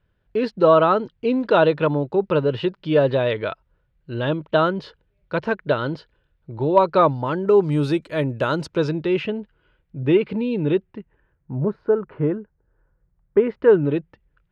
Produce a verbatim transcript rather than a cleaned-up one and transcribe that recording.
इस दौरान इन कार्यक्रमों को प्रदर्शित किया जाएगा lamp dance, Kathak dance, Goa का मांडो म्यूजिक एंड डांस प्रेज़ेंटेशन, देखनी नृत्य, मुसल खेल, पेस्टल नृत्य,